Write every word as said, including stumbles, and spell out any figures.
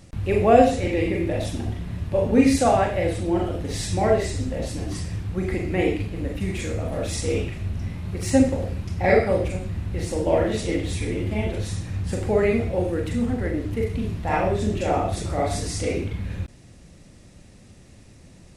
It was a big investment, but we saw it as one of the smartest investments we could make in the future of our state. It's simple. Agriculture is the largest industry in Kansas, supporting over two hundred fifty thousand jobs across the state.